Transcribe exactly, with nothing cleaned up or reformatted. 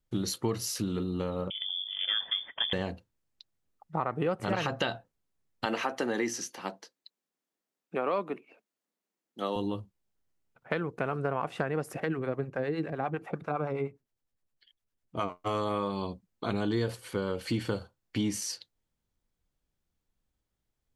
السبورتس ال- يعني العربيات انا يعني. حتى انا حتى انا ريسست حتى. يا راجل. اه والله. طب حلو الكلام ده، انا ما اعرفش يعني إيه، بس حلو. طب انت ايه الالعاب اللي بتحب تلعبها ايه؟ آه آه، انا ليا في فيفا بيس.